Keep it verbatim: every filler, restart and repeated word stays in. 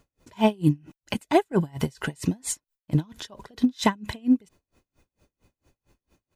Pain. It's everywhere this Christmas, in our chocolate and champagne business.